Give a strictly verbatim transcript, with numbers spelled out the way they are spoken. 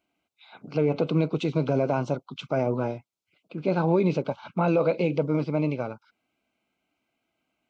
मतलब या तो तुमने कुछ इसमें गलत आंसर कुछ छुपाया हुआ है, क्योंकि ऐसा हो ही नहीं सकता। मान लो अगर एक डब्बे में से मैंने निकाला,